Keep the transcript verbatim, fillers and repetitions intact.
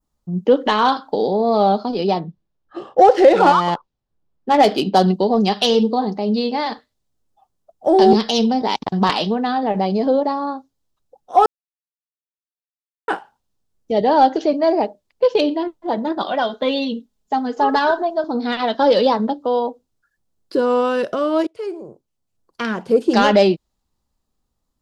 trước đó của Khó Dỗ Dành, Ô thế hả? là nó là chuyện tình của con nhỏ em của thằng Tàn Duyên á. Thằng Ô, nhỏ em với lại thằng bạn của nó là Đoàn Như Hứa đó. ô. Trời đất ơi, cái phim đó là cái phim đó là nó nổi đầu tiên, xong rồi sau đó mới có phần hai là Khó Dỗ Dành đó cô. Trời ơi, thế à thế thì như Coi đi.